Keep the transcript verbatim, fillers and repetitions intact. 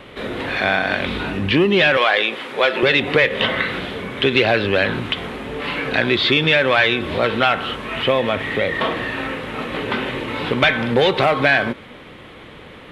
uh, junior wife was very pet to the husband, and the senior wife was not so much pet. So, but both of them